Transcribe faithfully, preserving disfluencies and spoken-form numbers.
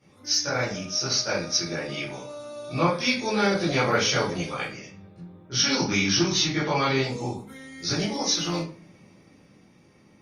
Сторониться стали цыгане его. Но Пику на это не обращал внимания. Жил бы и жил себе помаленьку. Занимался же он